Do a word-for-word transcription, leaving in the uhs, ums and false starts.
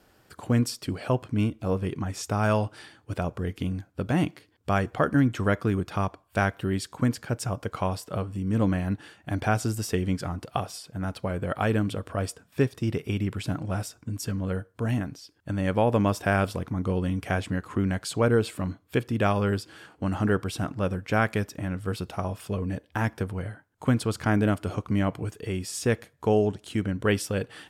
Quince to help me elevate my style without breaking the bank. By partnering directly with top factories, Quince cuts out the cost of the middleman and passes the savings on to us. And that's why their items are priced fifty to eighty percent less than similar brands. And they have all the must-haves like Mongolian cashmere crew neck sweaters from fifty dollars, one hundred percent leather jackets, and versatile flow knit activewear. Quince was kind enough to hook me up with a sick gold Cuban bracelet